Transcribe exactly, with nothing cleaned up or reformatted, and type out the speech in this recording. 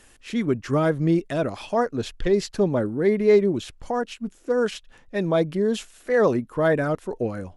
She would drive me at a heartless pace till my radiator was parched with thirst and my gears fairly cried out for oil.